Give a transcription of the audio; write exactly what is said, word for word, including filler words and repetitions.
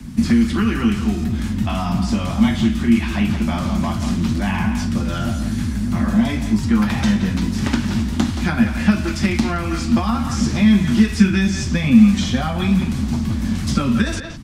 So it's really, really cool. Um, so I'm actually pretty hyped about unboxing that. But uh, all right, let's go ahead and kind of cut the tape around this box and get to this thing, shall we? So this